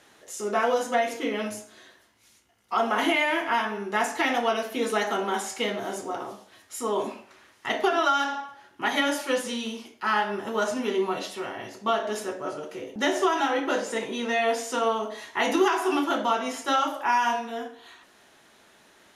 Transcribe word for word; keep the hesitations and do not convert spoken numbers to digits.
So that was my experience on my hair, and that's kind of what it feels like on my skin as well. So I put a lot, my hair was frizzy, and it wasn't really moisturized, but the slip was okay. This one I'm not repurchasing either, so I do have some of her body stuff, and